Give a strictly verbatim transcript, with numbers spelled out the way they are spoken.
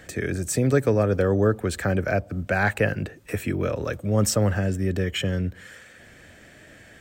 too, is it seemed like a lot of their work was kind of at the back end, if you will. Like once someone has the addiction,